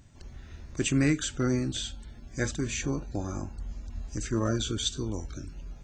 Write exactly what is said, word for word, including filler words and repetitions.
but you may experience after a short while, if your eyes are still open,